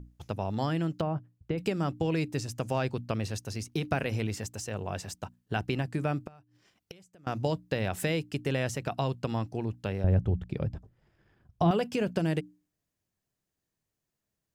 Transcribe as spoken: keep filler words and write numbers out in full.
johtavaa mainontaa, tekemään poliittisesta vaikuttamisesta, siis epärehellisestä sellaisesta, läpinäkyvämpää, estämään botteja ja feikkitilejä sekä auttamaan kuluttajia ja tutkijoita. Allekirjoittaneiden